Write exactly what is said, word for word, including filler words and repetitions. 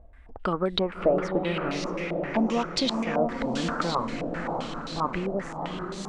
covered their face with her hands, and rocked herself to and fro. Bobby was